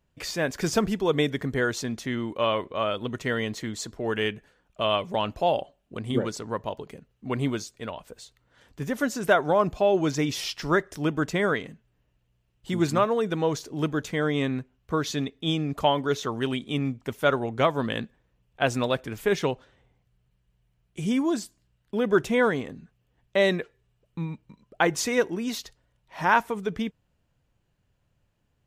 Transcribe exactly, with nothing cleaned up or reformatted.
Makes sense, because some people have made the comparison to uh, uh, libertarians who supported uh, Ron Paul when he right. was a Republican, when he was in office. The difference is that Ron Paul was a strict libertarian. He mm-hmm. was not only the most libertarian person in Congress or really in the federal government as an elected official, he was libertarian. And I'd say at least half of the people